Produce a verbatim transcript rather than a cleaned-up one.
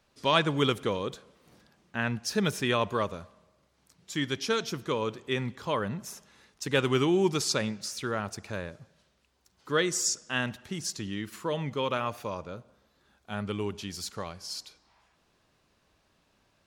by the will of God, and Timothy our brother, to the church of God in Corinth, together with all the saints throughout Achaia. Grace and peace to you from God our Father and the Lord Jesus Christ.